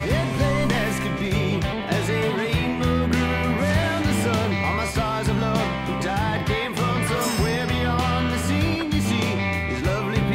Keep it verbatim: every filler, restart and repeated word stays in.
And plain as could be, as a rainbow grew around the sun. All my stars of love who died came from somewhere beyond the sea. You see, his lovely